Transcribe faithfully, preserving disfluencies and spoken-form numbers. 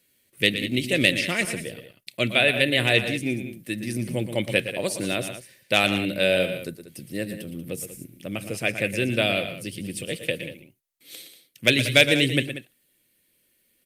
wenn eben nicht der Mensch scheiße wäre. Und weil, wenn ihr halt diesen, diesen Punkt komplett außen lasst, dann, äh, ja, was, dann macht das halt keinen Sinn, da sich irgendwie zu rechtfertigen. Weil, ich, weil wenn ich mit